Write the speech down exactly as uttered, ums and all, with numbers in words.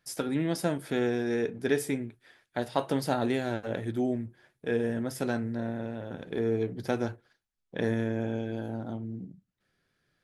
تستخدميه مثلا في دريسنج، هيتحط مثلا عليها هدوم، آه، مثلا آه، آه، بتاع ده، آه،